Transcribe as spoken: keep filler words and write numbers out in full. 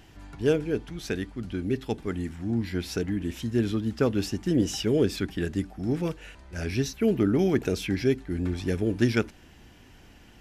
Bienvenue à tous à l'écoute de Métropole et vous. Je salue les fidèles auditeurs de cette émission et ceux qui la découvrent. La gestion de l'eau est un sujet que nous y avons déjà